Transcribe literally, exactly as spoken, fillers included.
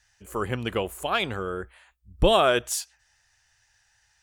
for him to go find her, but